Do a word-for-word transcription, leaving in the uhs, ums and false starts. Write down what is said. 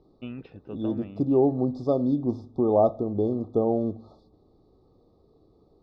Sim, E ele totalmente. criou muitos amigos por lá também, então